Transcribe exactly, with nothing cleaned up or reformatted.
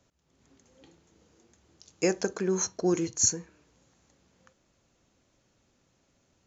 это клюв курицы